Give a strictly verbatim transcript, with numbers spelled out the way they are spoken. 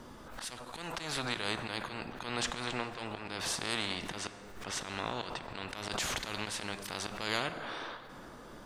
Só que quando tens o direito, não é? Quando, quando as coisas não estão como deve ser e estás a passar mal, ou tipo, não estás a desfrutar de uma cena que estás a pagar,